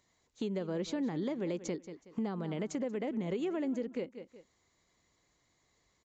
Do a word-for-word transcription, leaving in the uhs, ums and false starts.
இந்த வருஷம் நல்ல விளைச்சல். நாம நினைச்சதை விட நிறைய விளைஞ்சிருக்கு.